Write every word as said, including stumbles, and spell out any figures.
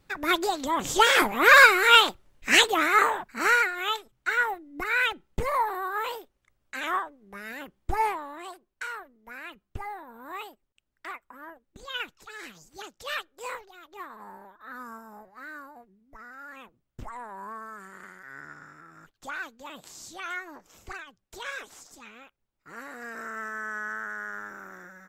My little son, I, I know, I, oh my boy, oh my boy, oh my boy, oh, oh, yes, yes, yes, yes, no, no, no, oh, oh my boy, that is so fantastic, ah.